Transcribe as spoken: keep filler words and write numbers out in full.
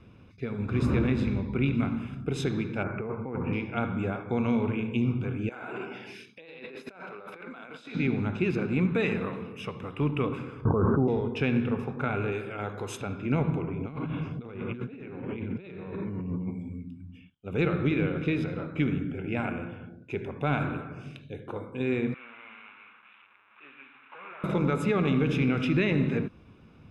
che un cristianesimo prima perseguitato oggi abbia onori imperiali. È stato l'affermarsi di una Chiesa di impero, soprattutto col suo centro focale a Costantinopoli, no? Dove il vero, il vero, mh, la vera guida della Chiesa era più imperiale che papale. Ecco, e, con la fondazione invece in Occidente